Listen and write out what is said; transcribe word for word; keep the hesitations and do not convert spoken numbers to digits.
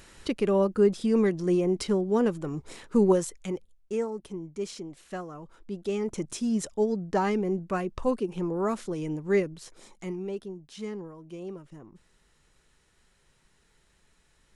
took it all good-humoredly until one of them, who was an ill-conditioned fellow, began to tease old Diamond by poking him roughly in the ribs and making general game of him.